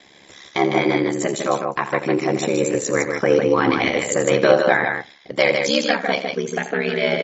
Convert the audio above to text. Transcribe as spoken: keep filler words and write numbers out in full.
And then in the Central African countries is where clade one is. So they both are, they're geographically separated,